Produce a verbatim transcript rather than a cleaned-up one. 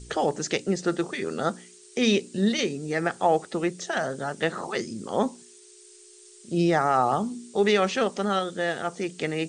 demokratiska institutioner i linje med auktoritära regimer. Ja, och vi har kört den här artikeln i